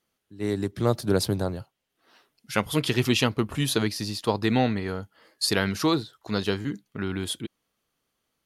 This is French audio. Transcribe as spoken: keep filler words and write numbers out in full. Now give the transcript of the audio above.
les, les plaintes de la semaine dernière. J'ai l'impression qu'il réfléchit un peu plus avec ses histoires d'aimants, mais euh, c'est la même chose qu'on a déjà vu. Le, le,